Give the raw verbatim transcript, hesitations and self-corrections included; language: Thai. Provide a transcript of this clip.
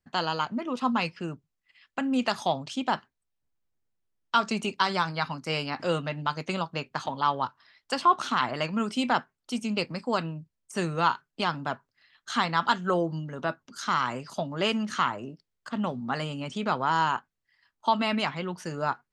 แต่ละร้าน ไม่รู้ทำไม คือมันมีแต่ของที่แบบ เอาจริง ๆ อะ อย่าง อย่างของเจ อย่างเงี้ย เออ เป็น marketing หลอกเด็ก แต่ของเราอะจะชอบขายอะไรก็ไม่รู้ที่แบบจริง ๆ เด็กไม่ควรซื้ออะ อย่างแบบขายน้ำอัดลม หรือแบบขายของเล่น ขายขนม อะไรอย่างเงี้ย ที่แบบว่าพ่อแม่ไม่อยากให้ลูกซื้ออะ